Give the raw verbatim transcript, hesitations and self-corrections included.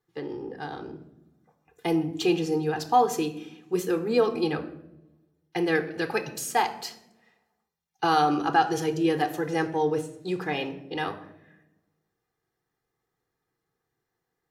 and um, and changes in U S policy with a real, you know, and they're they're quite upset um, about this idea that, for example, with Ukraine, you know,